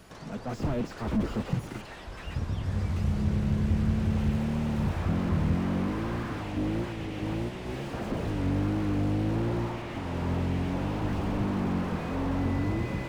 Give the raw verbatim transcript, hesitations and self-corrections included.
Das war jetzt gerade ein Schritt.